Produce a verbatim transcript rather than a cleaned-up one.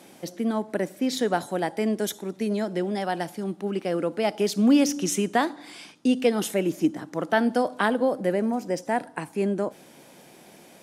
destino preciso y bajo el atento escrutinio de una evaluación pública europea que es muy exquisita y que nos felicita. Por tanto, algo debemos de estar haciendo.